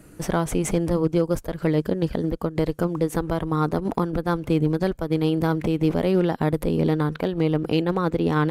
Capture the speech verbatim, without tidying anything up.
ராசியை சேர்ந்த உத்தியோகஸ்தர்களுக்கு நிகழ்ந்து கொண்டிருக்கும் டிசம்பர் மாதம் ஒன்பதாம் தேதி முதல் பதினைந்தாம் தேதி வரை உள்ள அடுத்த ஏழு நாட்கள் மேலும் என்ன மாதிரியான